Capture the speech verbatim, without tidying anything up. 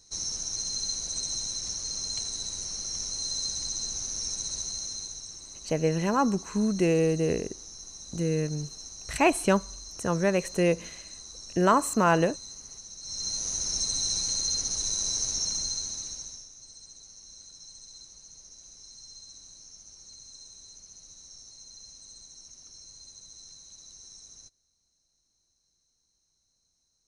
J'avais vraiment beaucoup de, de, de pression, si on veut, avec ce lancement-là.